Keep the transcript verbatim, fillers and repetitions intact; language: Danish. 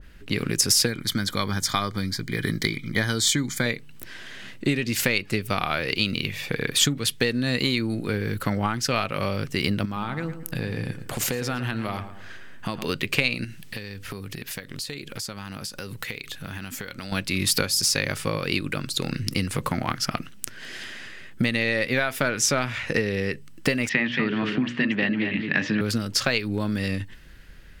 Det giver jo lidt sig selv. Hvis man skal op og have tredive point, så bliver det en del. Jeg havde syv fag. Et af de fag, det var egentlig øh, super spændende. E U, øh, konkurrenceret og det indre marked. Øh, professoren, han var, han var både dekan øh, på det fakultet, og så var han også advokat, og han har ført nogle af de største sager for E U-domstolen inden for konkurrenceretten. Men øh, i hvert fald så, øh, den eksamensperiode, den var fuldstændig vanvittig. Altså det var sådan noget tre uger med